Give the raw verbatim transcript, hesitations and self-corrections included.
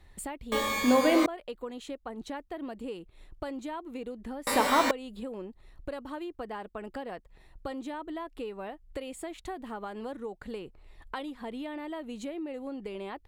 साठी नोव्हेंबर एकोणीसशे पंच्याहत्तर मध्ये पंजाब विरुद्ध सहा बळी घेऊन प्रभावी पदार्पण करत पंजाबला केवळ त्रेसष्ट धावांवर रोखले आणि हरियाणाला विजय मिळवून देण्यात